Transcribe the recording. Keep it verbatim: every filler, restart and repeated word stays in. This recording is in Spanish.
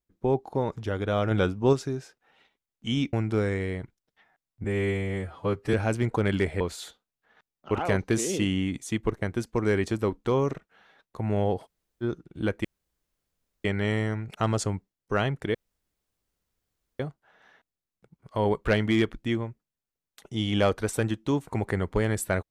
poco, ya grabaron las voces y un de, de Hotel Has Been con el de G dos. Ah, Porque ok. antes sí, sí, porque antes por derechos de autor, como l- la ti- tiene Amazon Prime, creo, o Prime Video, digo, y la otra está en YouTube, como que no podían estar